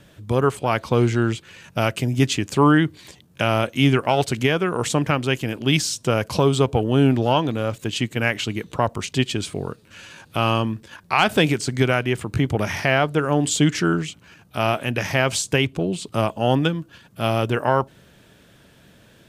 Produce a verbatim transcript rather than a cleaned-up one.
Butterfly closures uh, can get you through uh, either altogether, or sometimes they can at least uh, close up a wound long enough that you can actually get proper stitches for it. Um, I think it's a good idea for people to have their own sutures uh, and to have staples uh, on them. Uh, there are